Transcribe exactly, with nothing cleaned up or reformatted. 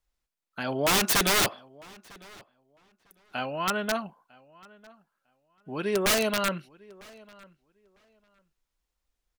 I want to know. I want to know. I want to know. I want to know. What are you laying on? What are you laying on?